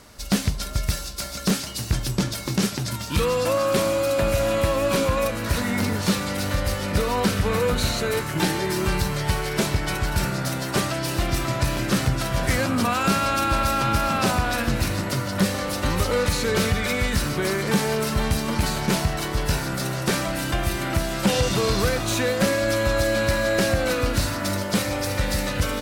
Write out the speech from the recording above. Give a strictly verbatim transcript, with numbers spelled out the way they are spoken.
Lord, please don't forsake me in my Mercedes-Benz. All the riches